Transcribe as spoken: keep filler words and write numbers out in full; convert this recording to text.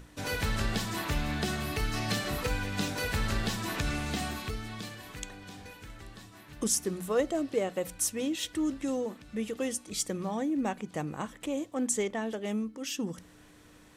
Aus dem Voida B R F zwei Studio begrüßt ich den Mai Marita Marque und Sedalrem Buschur.